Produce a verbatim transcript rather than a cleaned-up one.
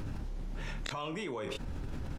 场地我也